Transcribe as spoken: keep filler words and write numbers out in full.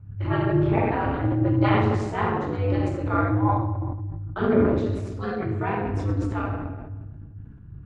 It had been carried out and had been dashed savagely against the garden wall, under which its splintered fragments were discovered.